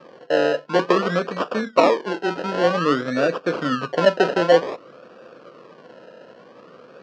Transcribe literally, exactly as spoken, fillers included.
é, depende muito de quem tá o, o design mesmo, né? Tipo assim, de como a pessoa vai